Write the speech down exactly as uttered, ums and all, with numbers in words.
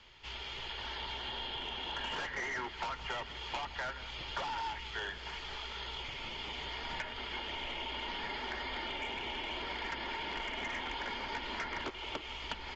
Sick of you bunch of fucking bastards.